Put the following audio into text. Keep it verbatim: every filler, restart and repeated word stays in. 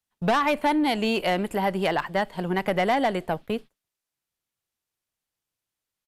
باعثا لمثل هذه الأحداث؟ هل هناك دلالة للتوقيت؟